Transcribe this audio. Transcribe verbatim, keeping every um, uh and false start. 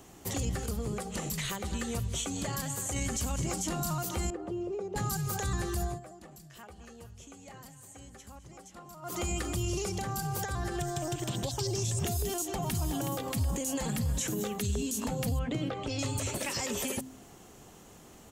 खाली अखिया से झड़ झड़ गिरता लो खाली अखिया से झड़ झड़ गिरता लो बलिष्ठ बहलो उतना छोड़ी गोड़ के काहे